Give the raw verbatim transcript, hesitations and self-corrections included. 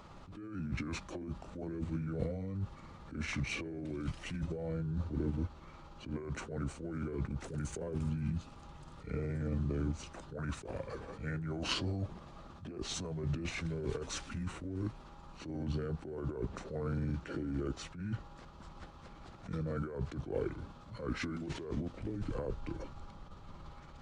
There you just click whatever you're on. It should show a P-bind, whatever. So there are twenty-four, you gotta do twenty-five of these. And there's twenty-five. And you also get some additional X P for it. So for example, I got twenty K X P. And I got the glider. I'll show you what that looks like after.